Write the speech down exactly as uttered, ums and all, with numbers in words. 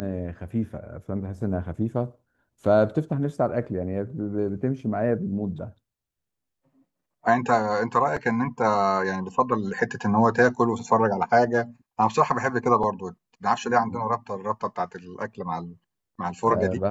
آه، خفيفه، افلام بحس انها خفيفه فبتفتح نفسي على الاكل، يعني هي ب- ب- بتمشي معايا بالمود ده. يعني انت انت رايك ان انت يعني بتفضل حته ان هو تاكل وتتفرج على حاجه. انا بصراحه بحب كده برضو، ما اعرفش ليه عندنا رابطه الرابطه بتاعت الاكل مع ال- مع الفرجه ب- دي.